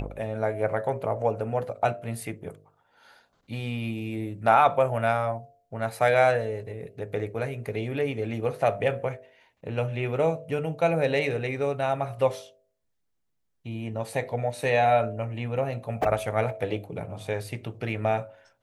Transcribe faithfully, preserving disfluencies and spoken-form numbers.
en la guerra contra Voldemort al principio. Y nada, pues una, una saga de, de- de películas increíbles y de libros también, pues. En los libros yo nunca los he leído, he leído nada más dos. Y no sé cómo sean los libros en comparación a las películas. No sé si tu prima